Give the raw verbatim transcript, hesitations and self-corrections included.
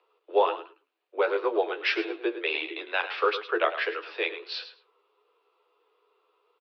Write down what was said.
one. Whether the woman should have been made in that first production of things.